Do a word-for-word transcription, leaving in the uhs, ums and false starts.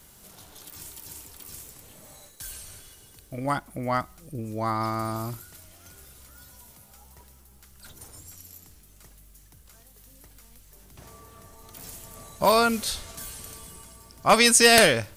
Wah, wah, wah. Und offiziell